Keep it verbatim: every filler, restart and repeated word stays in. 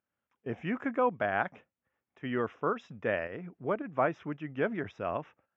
If you could go back to your first day, what advice would you give yourself